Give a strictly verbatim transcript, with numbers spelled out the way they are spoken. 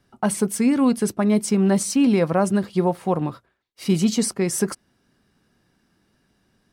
ассоциируется с понятием насилия в разных его формах – физической, сексуальной,